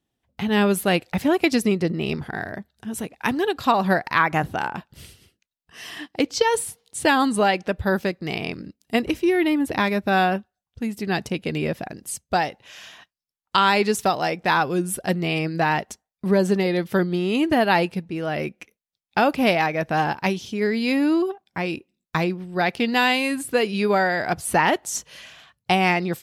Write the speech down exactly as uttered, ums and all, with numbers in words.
And I was like, I feel like I just need to name her. I was like, I'm going to call her Agatha. It just sounds like the perfect name. And if your name is Agatha, please do not take any offense. But I just felt like that was a name that resonated for me, that I could be like, okay, Agatha, I hear you. I I recognize that you are upset and you're